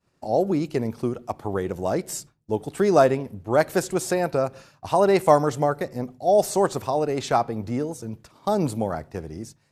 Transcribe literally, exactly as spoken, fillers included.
all week and include a parade of lights, local tree lighting, breakfast with Santa, a holiday farmers market, and all sorts of holiday shopping deals and tons more activities.